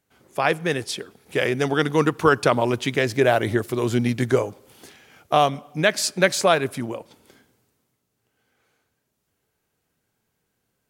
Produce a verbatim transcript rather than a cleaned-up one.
Five minutes here, okay? And then we're going to go into prayer time. I'll let you guys get out of here for those who need to go. Um, next, next slide, if you will.